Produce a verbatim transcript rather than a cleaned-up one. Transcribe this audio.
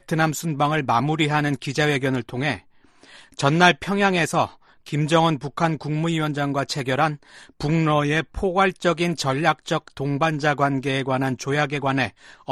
베트남 순방을 마무리하는 기자회견을 통해 전날 평양에서 김정은 북한 국무위원장과 체결한 북러의 포괄적인 전략적 동반자 관계에 관한 조약에 관해